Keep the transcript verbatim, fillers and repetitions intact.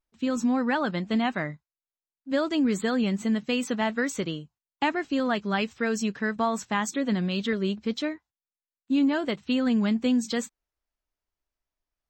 feels more relevant than ever. Building resilience in the face of adversity. Ever feel like life throws you curveballs faster than a major league pitcher? You know that feeling when things just